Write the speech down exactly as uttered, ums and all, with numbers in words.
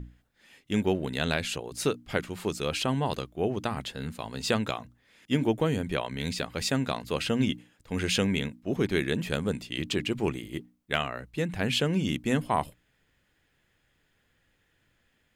英国五年来首次派出负责商贸的国务大臣访问香港。英国官员表明想和香港做生意，同时声明不会对人权问题置之不理。然而，边谈生意边画